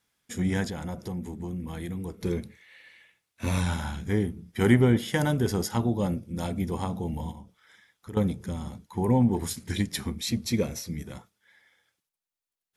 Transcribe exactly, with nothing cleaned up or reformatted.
주의하지 않았던 부분, 막 이런 것들. 아, 그 별의별 희한한 데서 사고가 나기도 하고 뭐 그러니까 그런 부분들이 좀 쉽지가 않습니다.